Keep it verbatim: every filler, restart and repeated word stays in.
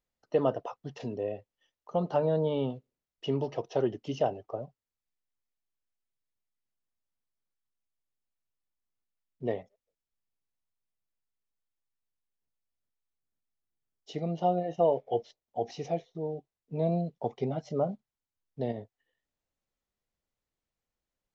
그때마다 바쁠 텐데, 그럼 당연히 빈부격차를 느끼지 않을까요? 네. 지금 사회에서 없, 없이 살 수는 없긴 하지만, 네.